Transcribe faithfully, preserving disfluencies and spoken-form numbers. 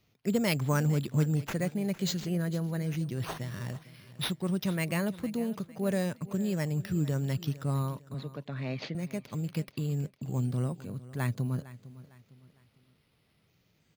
ugye megvan, hogy, hogy mit szeretnének, és az én agyamban ez így összeáll. És akkor, hogyha megállapodunk, akkor, akkor nyilván én küldöm nekik a, azokat a helyszíneket, amiket én gondolok, ott látom a